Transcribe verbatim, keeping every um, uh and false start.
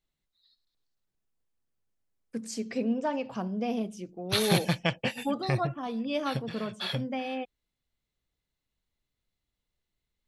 그치, 굉장히 관대해지고 모든 걸 다 이해하고 그러지. 근데